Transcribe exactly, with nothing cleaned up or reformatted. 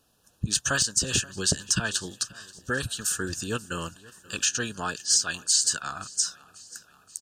His presentation was entitled "Breaking Through the Unknown: Extreme Light Science to Art".